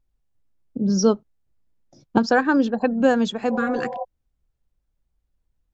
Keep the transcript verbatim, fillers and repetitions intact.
بالظبط. انا بصراحه مش بحب مش بحب اعمل اكل.